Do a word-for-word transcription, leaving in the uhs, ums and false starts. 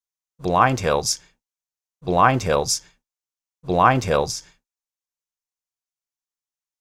Blind Hills, Blind Hills, Blind Hills.